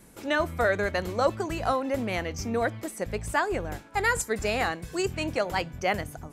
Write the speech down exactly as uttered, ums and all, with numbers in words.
No further than locally owned and managed North Pacific Cellular. And as for Dan, we think you'll like Dennis a